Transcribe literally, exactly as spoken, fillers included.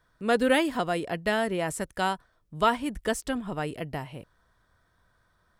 مدورائی ہوائی اڈہ ریاست کا واحد کسٹم ہوائی اڈہ ہے۔